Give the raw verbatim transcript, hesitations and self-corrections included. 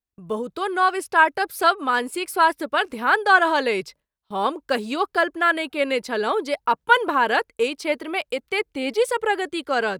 बहुतो नव स्टार्टअप सभ मानसिक स्वास्थ्य पर ध्यान दऽ रहल अछि! हम कहियो कल्पना नहि कयने छलहुँ जे अपन भारत एहि क्षेत्रमे एतेक तेजीसँ प्रगति करत।